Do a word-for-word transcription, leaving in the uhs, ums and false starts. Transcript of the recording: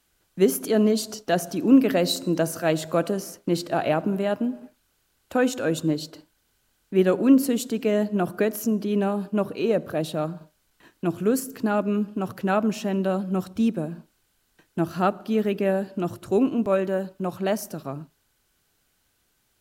Wisst ihr nicht, dass die Ungerechten das Reich Gottes nicht ererben werden? Täuscht euch nicht. Weder Unzüchtige, noch Götzendiener, noch Ehebrecher, noch Lustknaben, noch Knabenschänder, noch Diebe, noch Habgierige, noch Trunkenbolde, noch Lästerer